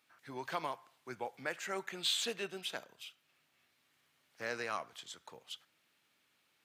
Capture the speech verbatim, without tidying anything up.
who will come up with what Metro consider themselves. They're the arbiters, of course.